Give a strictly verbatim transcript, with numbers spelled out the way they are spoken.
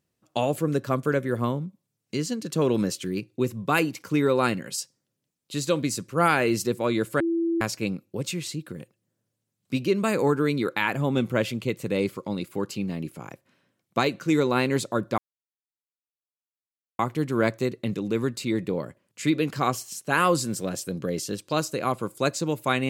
all from the comfort of your home, isn't a total mystery with Byte clear aligners. Just don't be surprised if all your friends are asking, what's your secret? Begin by ordering your at-home impression kit today for only fourteen ninety-five dollars. Byte clear aligners are doctor-directed and delivered to your door. Treatment costs thousands less than braces, plus they offer flexible financing